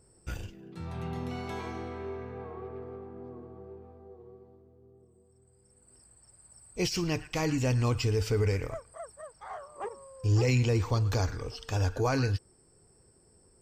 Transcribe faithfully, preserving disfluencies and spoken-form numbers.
Es una cálida noche de febrero. Leila y Juan Carlos, cada cual en